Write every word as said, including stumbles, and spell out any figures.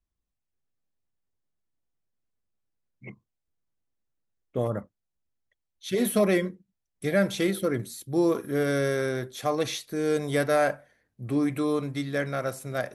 Doğru. Şeyi sorayım. İrem, şeyi sorayım. Bu e, çalıştığın ya da duyduğun dillerin arasında